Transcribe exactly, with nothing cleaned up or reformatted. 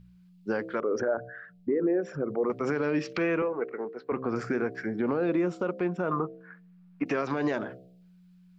Ya, claro, o sea, vienes, alborotas el avispero, me preguntas por cosas de las que yo no debería estar pensando y te vas mañana.